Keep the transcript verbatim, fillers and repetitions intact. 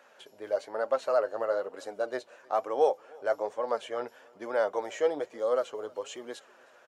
De la semana pasada, la Cámara de Representantes aprobó la conformación de una comisión investigadora sobre posibles